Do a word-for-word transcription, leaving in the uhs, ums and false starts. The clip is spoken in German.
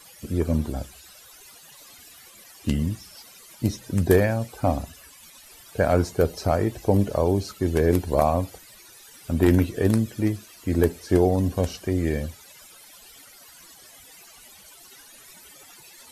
ihrem gleich. Dies ist der Tag, der als der Zeitpunkt ausgewählt ward, an dem ich endlich die Lektion verstehe.